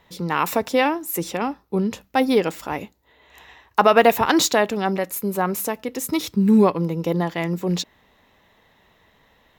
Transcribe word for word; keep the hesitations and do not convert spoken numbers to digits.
Nahverkehr sicher und barrierefrei. Aber bei der Veranstaltung am letzten Samstag geht es nicht nur um den generellen Wunsch